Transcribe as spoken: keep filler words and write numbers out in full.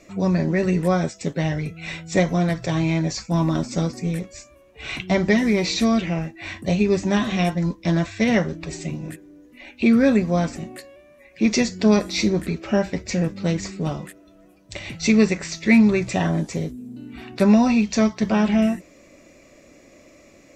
woman really was to Berry, said one of Diana's former associates. And Berry assured her that he was not having an affair with the singer. He really wasn't. He just thought she would be perfect to replace Flo. She was extremely talented. The more he talked about her,